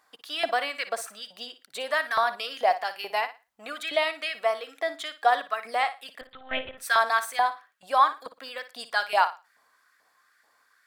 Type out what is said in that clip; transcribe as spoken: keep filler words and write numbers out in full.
इक्कियें ब'रें दे बसनीक गी जेह्दा नांऽ नेईं लैता गेदा ऐ, न्यूजीलैंड दे वेलिंगटन च कल बडलै इक दुए इंसान आसेआ यौन उत्पीड़त कीता गेआ।